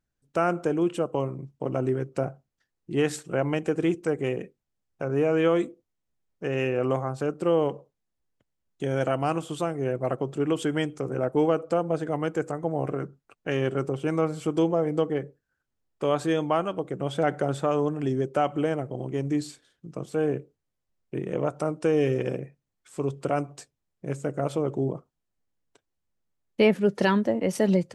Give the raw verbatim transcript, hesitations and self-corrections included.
constante lucha por, por la libertad. Y es realmente triste que a día de hoy eh, los ancestros que derramaron su sangre para construir los cimientos de la Cuba actual, básicamente están como re- eh, retorciéndose en su tumba, viendo que todo ha sido en vano porque no se ha alcanzado una libertad plena, como quien dice. Entonces, sí, es bastante eh, frustrante este caso de Cuba. Sí, es frustrante, esa es la historia.